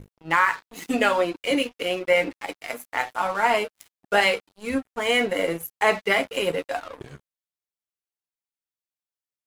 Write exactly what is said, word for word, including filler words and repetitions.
not knowing anything, then I guess that's all right. But you planned this a decade ago. Yeah.